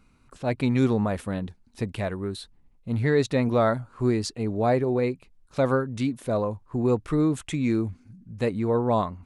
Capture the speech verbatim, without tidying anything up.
"Like a noodle, my friend," said Caderousse. "And here is Danglars, who is a wide-awake, clever, deep fellow, who will prove to you that you are wrong.